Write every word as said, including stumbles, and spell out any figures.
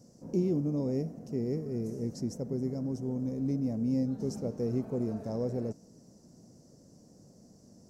Y uno no ve que eh, exista, pues, digamos, un lineamiento estratégico orientado hacia la